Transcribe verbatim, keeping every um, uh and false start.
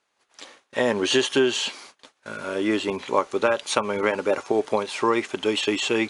and resistors, uh, using like for that something around about a four point three for D C C,